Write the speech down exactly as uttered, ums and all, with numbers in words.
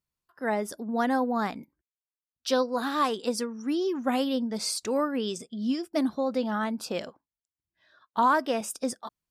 Chakras one oh one. July is rewriting the stories you've been holding on to. August is